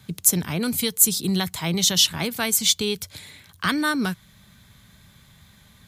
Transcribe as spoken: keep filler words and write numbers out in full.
siebzehnhunderteinundvierzig in lateinischer Schreibweise steht: Anna